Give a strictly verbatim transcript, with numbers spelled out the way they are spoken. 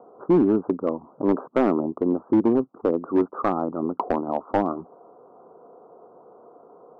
A few years ago, an experiment in the feeding of pigs was tried on the Cornell farm.